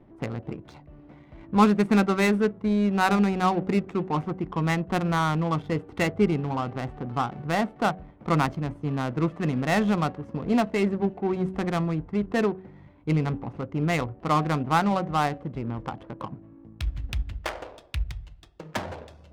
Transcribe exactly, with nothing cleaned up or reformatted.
cele priče. Možete se nadovezati naravno i na ovu priču, poslati komentar na nula šest četiri nula dva zero dva dva zero zero, pronaći nas i na društvenim mrežama, tu smo i na Facebooku, Instagramu i Twitteru, ili nam poslati mail program dvesta dva at gmail tačka com.